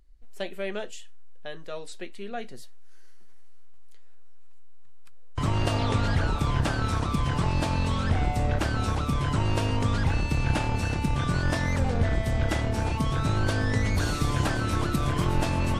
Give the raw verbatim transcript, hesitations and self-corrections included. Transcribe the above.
Thank you very much, and I'll speak to you later.